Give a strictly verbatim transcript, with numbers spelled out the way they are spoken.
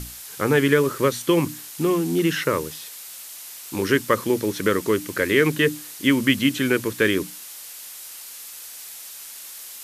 Она виляла хвостом, но не решалась. Мужик похлопал себя рукой по коленке и убедительно повторил: